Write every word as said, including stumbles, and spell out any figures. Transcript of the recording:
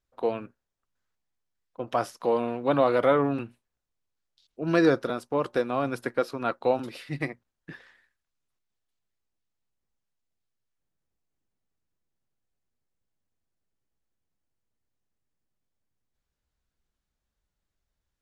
con, con, pas- con, bueno, agarrar un, un medio de transporte, ¿no? En este caso una combi.